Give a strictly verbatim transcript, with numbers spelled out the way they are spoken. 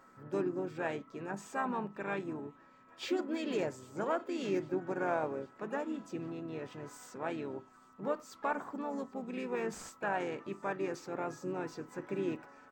вдоль лужайки на самом краю. Чудный лес, золотые дубравы, подарите мне нежность свою. Вот спорхнула пугливая стая, и по лесу разносится крик: